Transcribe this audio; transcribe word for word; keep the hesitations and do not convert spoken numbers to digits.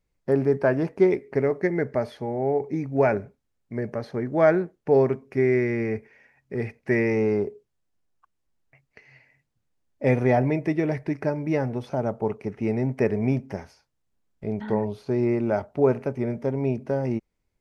El detalle es que creo que me pasó igual, me pasó igual porque este, eh, realmente yo la estoy cambiando, Sara, porque tienen termitas. Entonces las puertas tienen termitas